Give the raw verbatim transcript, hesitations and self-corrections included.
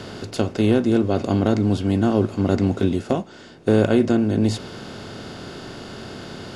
التغطية ديال بعض الأمراض المزمنة أو الأمراض المكلفة. أيضا نسبة